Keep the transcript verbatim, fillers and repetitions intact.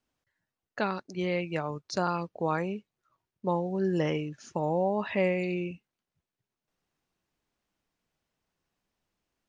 隔夜油炸鬼冇離火氣